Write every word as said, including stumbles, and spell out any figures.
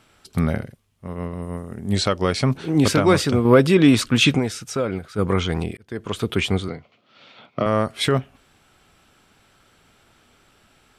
Не согласен. Не согласен, что... выводили исключительно из социальных соображений. Это я просто точно знаю. А, все.